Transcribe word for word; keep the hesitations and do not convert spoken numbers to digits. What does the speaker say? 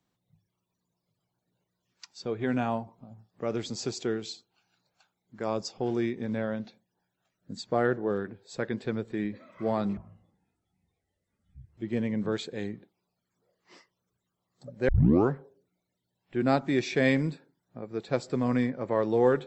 So here now, uh, brothers and sisters, God's holy, inerrant, inspired word, Second Timothy one, beginning in verse eight. Therefore, do not be ashamed of the testimony of our Lord,